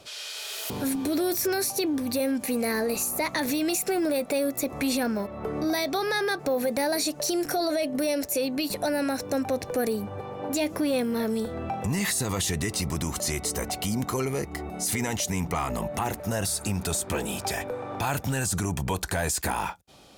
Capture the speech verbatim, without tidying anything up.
V budúcnosti budem vynálezca a vymyslím lietajúce pyžamo. Lebo mama povedala, že kýmkoľvek budem chcieť byť, ona ma v tom podporí. Ďakujem, mami. Nech sa vaše deti budú chcieť stať kýmkoľvek, s finančným plánom Partners im to splníte. partnersgroup bodka es ká